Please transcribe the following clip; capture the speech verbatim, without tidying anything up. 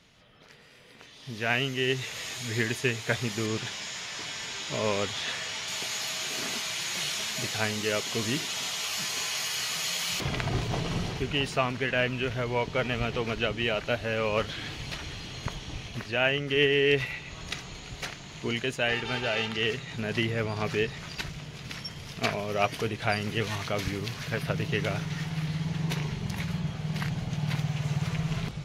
जाएंगे भीड़ से कहीं दूर और दिखाएंगे आपको भी, क्योंकि शाम के टाइम जो है वॉक करने में तो मज़ा भी आता है। और जाएंगे पुल के साइड में, जाएंगे नदी है वहाँ पे और आपको दिखाएंगे वहाँ का व्यू कैसा दिखेगा।